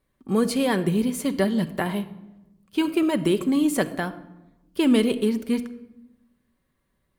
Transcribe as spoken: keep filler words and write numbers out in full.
مجھے اندھیرے سے ڈر لگتا ہے کیونکہ میں دیکھ نہیں سکتا کہ میرے ارد گرد